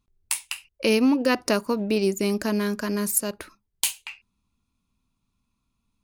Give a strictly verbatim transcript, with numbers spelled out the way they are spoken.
emu gattako bbiri zenkanankana ssatu.